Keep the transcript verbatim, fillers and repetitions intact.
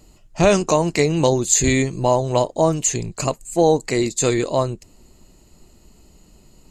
香港警務處網絡安全及科技罪案